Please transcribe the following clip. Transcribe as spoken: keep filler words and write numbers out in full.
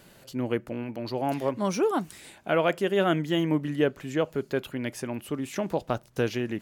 qui nous répond. Bonjour Ambre. Bonjour. Alors acquérir un bien immobilier à plusieurs peut être une excellente solution pour partager les